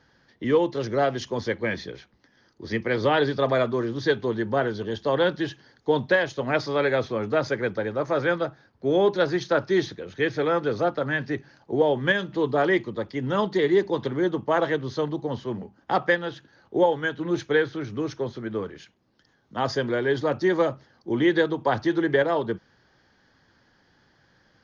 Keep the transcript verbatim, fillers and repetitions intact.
e outras graves consequências. Os empresários e trabalhadores do setor de bares e restaurantes contestam essas alegações da Secretaria da Fazenda com outras estatísticas, revelando exatamente o aumento da alíquota, que não teria contribuído para a redução do consumo, apenas o aumento nos preços dos consumidores. Na Assembleia Legislativa, o líder do Partido Liberal,